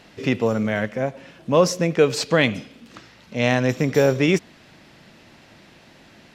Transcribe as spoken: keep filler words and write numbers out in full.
People in America, most think of spring, and they think of the